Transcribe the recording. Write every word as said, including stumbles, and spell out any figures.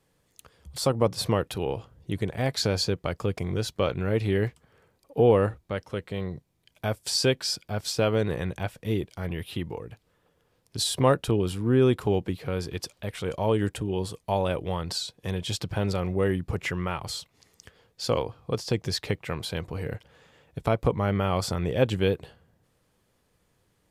Let's talk about the Smart Tool. You can access it by clicking this button right here, or by clicking F six, F seven, and F eight on your keyboard. The Smart Tool is really cool because it's actually all your tools all at once, and it just depends on where you put your mouse. So let's take this kick drum sample here. If I put my mouse on the edge of it,